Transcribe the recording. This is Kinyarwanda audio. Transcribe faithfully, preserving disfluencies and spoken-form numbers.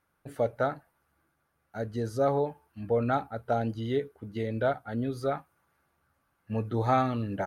kumufata agezaho mbona atangiye kugenda anyuza muduhanda